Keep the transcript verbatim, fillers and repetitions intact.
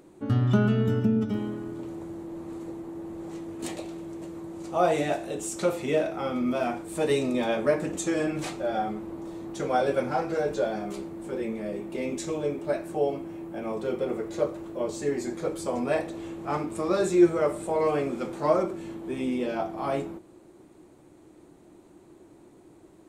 Hi, uh, it's Cliff here. I'm uh, fitting a rapid turn um, to my eleven hundred, um, fitting a gang tooling platform, and I'll do a bit of a clip or a series of clips on that. Um, for those of you who are following the probe, the uh, I